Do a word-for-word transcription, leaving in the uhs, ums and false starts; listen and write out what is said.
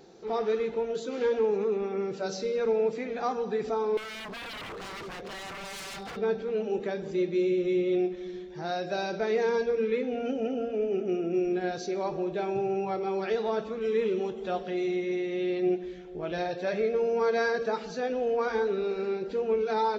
قبلكم سنن فسيروا في الأرض فانظروا كيف كان عاقبة المكذبين هذا بيان للناس وهدى وموعظة للمتقين ولا تهنوا ولا تحزنوا وأنتم الأعلى